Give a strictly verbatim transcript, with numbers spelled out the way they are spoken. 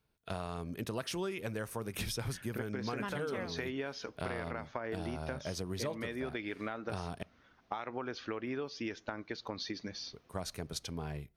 um, intellectually, and therefore the gifts I was given monetarily uh, uh, as a result of that. Uh, árboles floridos y estanques con cisnes. Cross campus to my